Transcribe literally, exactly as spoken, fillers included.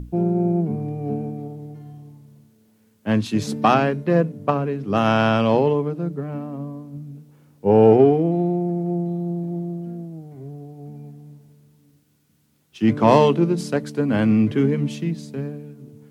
And she spied dead bodies lying all over the ground. Oh. She called to the sexton, and to him she said,